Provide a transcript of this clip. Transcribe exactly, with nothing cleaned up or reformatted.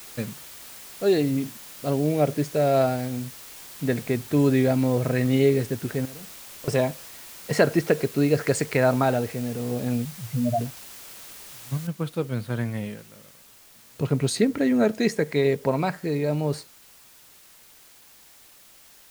Sí. Oye, ¿y algún artista del que tú, digamos, reniegues de tu género? O sea, ese artista que tú digas que hace quedar mal al género en general. No me he puesto a pensar en ello, la verdad. Por ejemplo, siempre hay un artista que, por más que, digamos,